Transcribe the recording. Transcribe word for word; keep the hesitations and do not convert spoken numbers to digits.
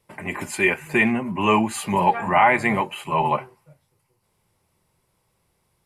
and you could see a thin blue smoke rising up slowly.